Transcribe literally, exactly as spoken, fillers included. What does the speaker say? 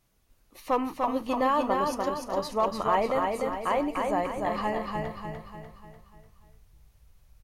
Vom Originalmanuskript aus Robben Island sind einige Seiten erhalten.